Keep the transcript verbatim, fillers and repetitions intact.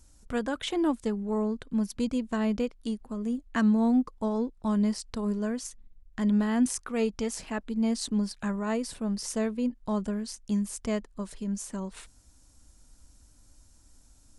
Production of the world must be divided equally among all honest toilers, and man's greatest happiness must arise from serving others instead of himself.